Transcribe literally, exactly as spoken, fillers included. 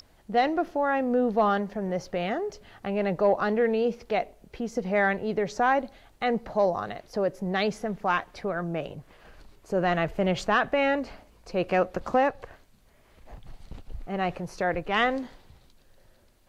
Then before I move on from this band, I'm going to go underneath, get a piece of hair on either side, and pull on it so it's nice and flat to our mane. So then I finish that band, take out the clip, and I can start again,